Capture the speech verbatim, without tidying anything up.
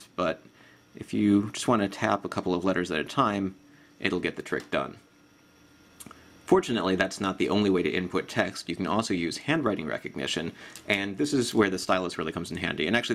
but if you just want to tap a couple of letters at a time, it'll get the trick done. Fortunately, that's not the only way to input text. You can also use handwriting recognition, and this is where the stylus really comes in handy. And actually,